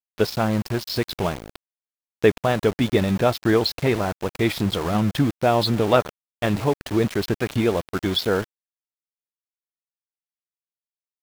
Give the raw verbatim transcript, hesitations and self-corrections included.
the scientists explained. They plan to begin industrial-scale applications around two thousand eleven, and hope to interest a tequila producer.